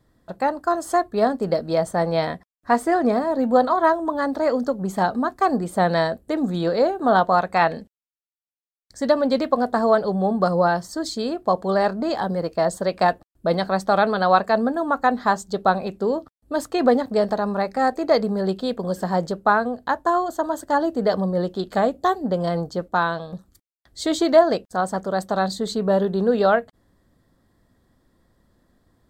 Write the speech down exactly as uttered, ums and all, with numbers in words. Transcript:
Kan konsep yang tidak biasanya. Hasilnya, ribuan orang mengantre untuk bisa makan di sana, tim V O A melaporkan. Sudah menjadi pengetahuan umum bahwa sushi populer di Amerika Serikat. Banyak restoran menawarkan menu makan khas Jepang itu, meski banyak di antara mereka tidak dimiliki pengusaha Jepang atau sama sekali tidak memiliki kaitan dengan Jepang. Sushi Delic, salah satu restoran sushi baru di New York,